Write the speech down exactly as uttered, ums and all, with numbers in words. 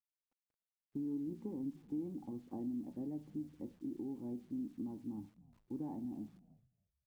Zeolithe entstehen aus einem relativ S i O-reichen Magma oder einer